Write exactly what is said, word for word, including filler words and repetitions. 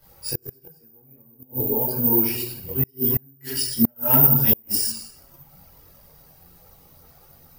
Cette espèce est nommée en l'honneur de l'entomologiste brésilienne Cristina Van Reynes.